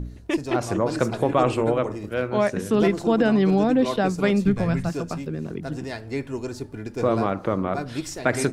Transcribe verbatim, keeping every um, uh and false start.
Ah, c'est bon, c'est comme trois par jour à peu près. Là, ouais, sur les trois derniers mois, là, je suis à vingt-deux conversations par semaine avec lui. Pas mal, pas mal. Fait que